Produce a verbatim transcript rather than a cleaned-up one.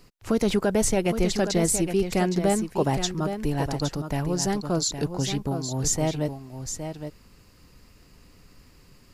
Folytatjuk a beszélgetést a Jazzy Weekendben. Kovács Magdi látogatott el hozzánk, az Ökozsibongó szervet